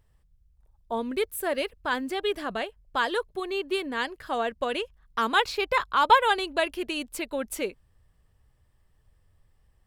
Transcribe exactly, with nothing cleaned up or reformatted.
অমৃতসরের পাঞ্জাবি ধাবায় পালক পনির দিয়ে নান খাওয়ার পরে আমার সেটা আবার অনেকবার খেতে ইচ্ছে করছে।